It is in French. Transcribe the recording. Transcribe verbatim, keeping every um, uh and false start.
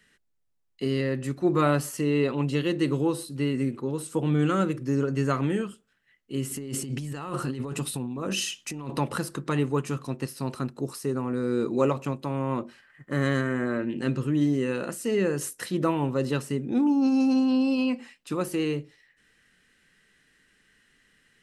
Et euh, du coup, bah, c'est, on dirait des grosses, des, des grosses Formule un avec des, des armures. Et c'est c'est bizarre, les voitures sont moches. Tu n'entends presque pas les voitures quand elles sont en train de courser dans le. Ou alors tu entends un, un bruit euh, assez euh, strident, on va dire. C'est. Mi. Tu vois, c'est.